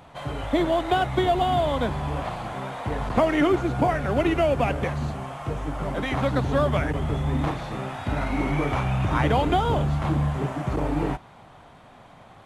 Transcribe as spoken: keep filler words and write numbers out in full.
He will not be alone. Tony, who's his partner? What do you know about this? And he took a survey. I don't know.